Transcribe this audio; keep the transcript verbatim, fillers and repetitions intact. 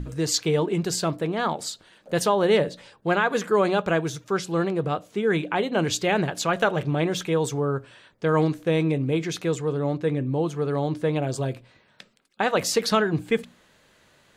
this scale into something else. That's all it is. When I was growing up and I was first learning about theory, I didn't understand that. So I thought like minor scales were their own thing and major scales were their own thing and modes were their own thing. And I was like, I have like six hundred fifty